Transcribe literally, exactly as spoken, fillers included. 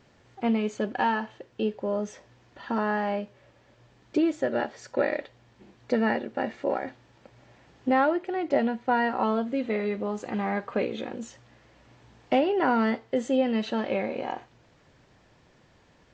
and a sub f equals pi d sub f squared divided by four. Now we can identify all of the variables in our equations. A naught is the initial area.